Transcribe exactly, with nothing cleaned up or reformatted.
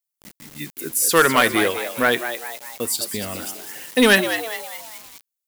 it's sort of my deal, right? Let's just be honest. Anyway,